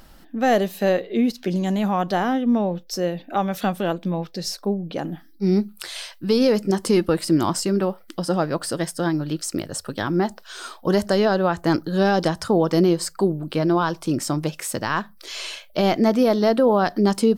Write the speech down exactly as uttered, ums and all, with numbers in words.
Vad är det för utbildningar ni har där mot, ja men framförallt mot skogen? Mm. Vi är ju ett naturbruksgymnasium då, och så har vi också restaurang- och livsmedelsprogrammet. Och detta gör då att den röda tråden är ju skogen och allting som växer där. Eh, när det gäller då natur